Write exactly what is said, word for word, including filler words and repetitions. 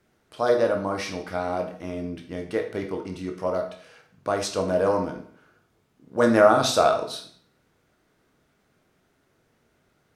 play that emotional card and, you know, get people into your product based on that element when there are sales.